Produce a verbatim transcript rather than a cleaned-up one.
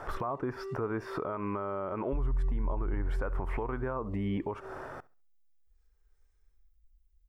SLAAT is, dat is een, uh, een onderzoeksteam aan de Universiteit van Florida die oorspronkelijk